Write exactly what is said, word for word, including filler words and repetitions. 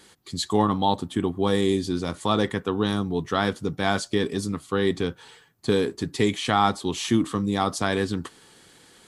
can score in a multitude of ways, is athletic at the rim, will drive to the basket, isn't afraid to to to take shots, will shoot from the outside, isn't